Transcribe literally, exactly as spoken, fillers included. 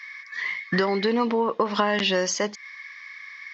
Dans de nombreux ouvrages satiriques,